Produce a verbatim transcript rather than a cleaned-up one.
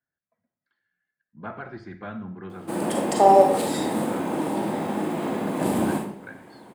Va participar en nombroses obres, i va guanyar diversos premis.